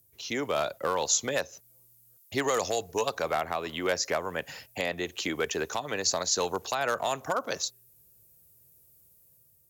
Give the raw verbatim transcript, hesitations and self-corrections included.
Cuba, Earl Smith, he wrote a whole book about how the U S government handed Cuba to the communists on a silver platter on purpose.